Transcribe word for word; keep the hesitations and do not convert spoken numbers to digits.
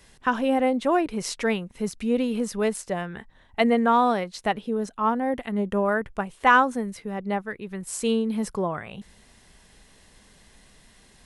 how he had enjoyed his strength, his beauty, his wisdom, and the knowledge that he was honored and adored by thousands who had never even seen his glory.